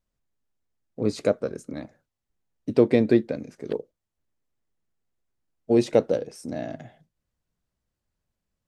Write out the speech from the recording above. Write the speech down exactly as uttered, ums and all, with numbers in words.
美味しかったですね。伊藤健と行ったんですけど、美味しかったですね。